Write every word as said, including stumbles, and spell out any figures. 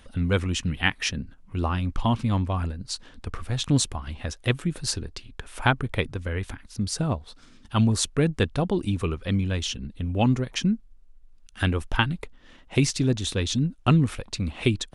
and revolutionary action, relying partly on violence, the professional spy has every facility to fabricate the very facts themselves, and will spread the double evil of emulation in one direction, and of panic, hasty legislation, unreflecting hate